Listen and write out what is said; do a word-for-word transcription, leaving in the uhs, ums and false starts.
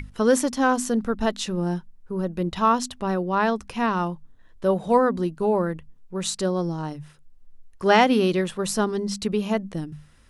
Felicitas and Perpetua, who had been tossed by a wild cow, though horribly gored, were still alive. Gladiators were summoned to behead them.